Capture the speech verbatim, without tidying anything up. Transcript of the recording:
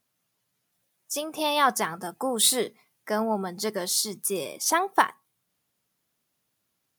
今天要讲的故事跟我们这个世界相反。